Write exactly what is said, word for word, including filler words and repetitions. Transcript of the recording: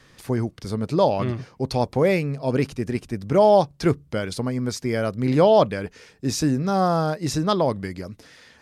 få ihop det som ett lag mm. och ta poäng av riktigt, riktigt bra trupper som har investerat miljarder i sina, i sina lagbyggen.